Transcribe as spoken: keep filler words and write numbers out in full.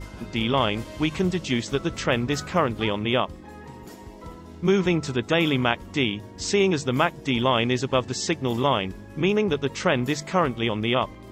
D-line, we can deduce that the trend is currently on the up. Moving to the daily M A C D, seeing as the M A C D line is above the signal line, meaning that the trend is currently on the up.